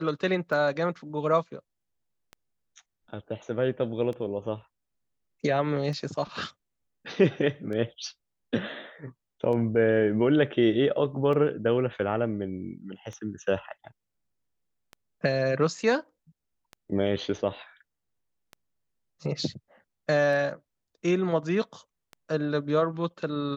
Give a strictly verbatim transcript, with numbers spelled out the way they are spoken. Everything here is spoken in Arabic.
اللي قلت لي انت جامد في الجغرافيا. هتحسبها لي طب غلط ولا صح؟ يا عم ماشي صح. ماشي. طب آه، بقول لك ايه ايه اكبر دولة في العالم من من حيث المساحة يعني؟ آه روسيا. ماشي صح. ماشي. آه ايه المضيق اللي بيربط